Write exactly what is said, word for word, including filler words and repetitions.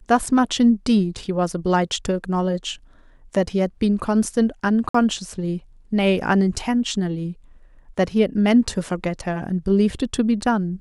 Thus much indeed he was obliged to acknowledge, that he had been constant unconsciously, nay, unintentionally, that he had meant to forget her and believed it to be done,